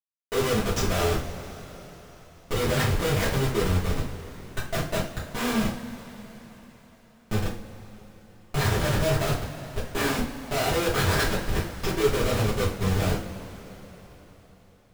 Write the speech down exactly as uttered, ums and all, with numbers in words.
永遠と違う映画、映画見てるみたいな